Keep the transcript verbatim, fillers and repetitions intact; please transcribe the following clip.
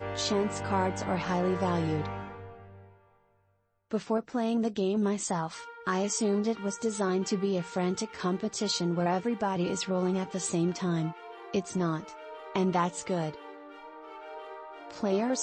Chance cards are highly valued. Before playing the game myself, I assumed it was designed to be a frantic competition where everybody is rolling at the same time. It's not. And that's good. Players